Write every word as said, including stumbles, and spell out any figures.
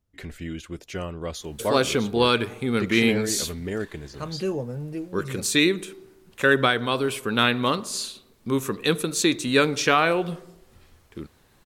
confused with John Russell Bartlett's flesh and blood human beings of Americanisms. Were conceived, carried by mothers for nine months, moved from infancy to young child, to